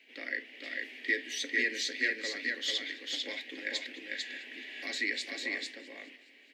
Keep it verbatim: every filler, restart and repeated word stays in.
tai, tai tietyssä pienessä hiekkalaatikossa tapahtuneesta asiasta, asiasta vaan